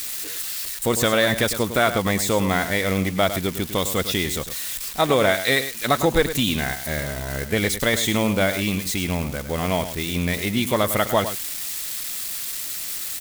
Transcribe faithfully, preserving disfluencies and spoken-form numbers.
Forse avrei anche ascoltato, ma insomma era un dibattito piuttosto acceso. Allora, eh, la copertina eh, dell'Espresso in onda, in, sì, in onda, buonanotte, in edicola fra qualche...